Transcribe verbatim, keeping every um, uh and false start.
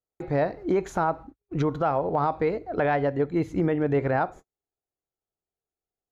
है एक साथ जुटता हो वहाँ पे लगाया जाता है, जो कि इस इमेज में देख रहे हैं आप।